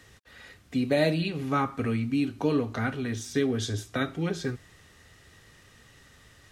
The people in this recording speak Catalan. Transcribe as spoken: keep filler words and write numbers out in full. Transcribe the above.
Tiberi va prohibir col·locar les seves estàtues en